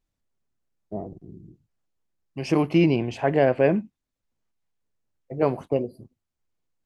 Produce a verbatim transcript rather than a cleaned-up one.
يعني مش روتيني، مش حاجة، فاهم؟ حاجة مختلفة.